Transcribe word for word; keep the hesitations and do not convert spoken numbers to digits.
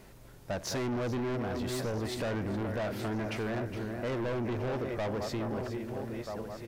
That same living room, as you slowly started to move that furniture in, hey, lo and behold, it probably seemed like